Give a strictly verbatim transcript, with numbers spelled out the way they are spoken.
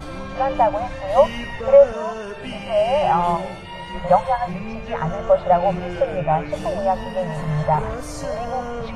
한다고 했고요. 그래서 이게 어, 영향을 미치지 않을 것이라고 믿습니다. 식품의약기관입니다. 그리고